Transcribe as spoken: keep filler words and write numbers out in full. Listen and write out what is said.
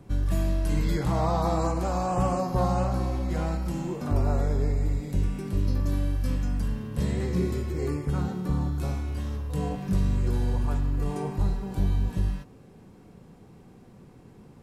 Di halamannya Tuhan, Eke kanaka o pio hano hano.